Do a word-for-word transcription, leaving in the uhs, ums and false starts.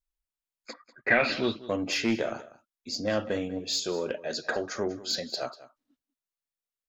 The castle of Bonchida is now being restored as a cultural centre.